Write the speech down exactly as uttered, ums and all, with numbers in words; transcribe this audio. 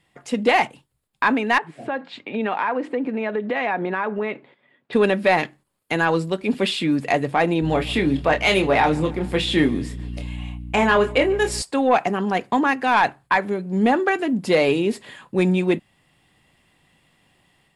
today. I mean, that's yeah. such, you know, I was thinking the other day, I mean, I went to an event and I was looking for shoes, as if I need more shoes. But anyway, I was looking for shoes. And I was in the store and I'm like, oh my God, I remember the days when you would